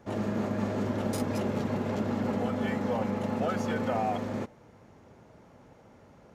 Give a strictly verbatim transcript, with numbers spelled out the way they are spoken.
Und irgendwann Mäuschen da.